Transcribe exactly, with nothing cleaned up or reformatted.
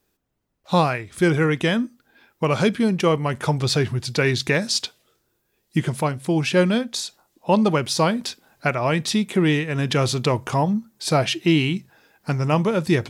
Hi, Phil here again. Well, I hope you enjoyed my conversation with today's guest. You can find full show notes on the website at itcareerenergizer dot com slash e and the number of the episode